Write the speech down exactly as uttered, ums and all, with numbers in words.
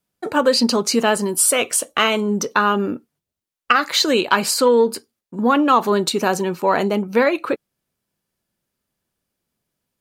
published until two thousand six. And um, actually, I sold one novel in two thousand four and then very quickly